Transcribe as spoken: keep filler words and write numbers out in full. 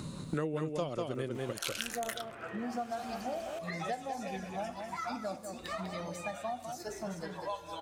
No one, no thought, thought of an input. Nous en, nous en arrivons aux amendements identiques numéro cinquante et soixante-deux.